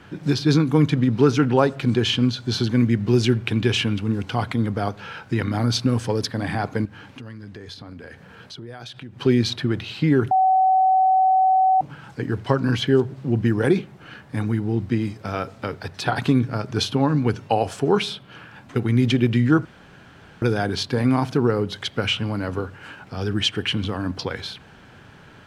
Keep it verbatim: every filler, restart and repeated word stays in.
This isn't going to be blizzard-like conditions. This is going to be blizzard conditions when you're talking about the amount of snowfall that's going to happen during the day Sunday. So we ask you please to adhere to that your partners here will be ready, and we will be uh, uh, attacking uh, the storm with all force, but we need you to do your part of that is staying off the roads, especially whenever uh, the restrictions are in place.